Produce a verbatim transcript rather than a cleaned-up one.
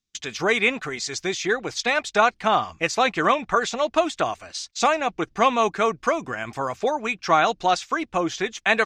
Postage rate increases this year with Stamps dot com. It's like your own personal post office. Sign up with promo code PROGRAM for a four-week trial plus free postage and a